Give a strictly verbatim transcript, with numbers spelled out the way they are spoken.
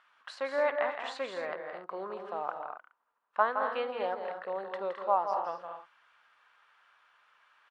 Cigarette after cigarette and gloomy thought, finally getting up and going to a closet off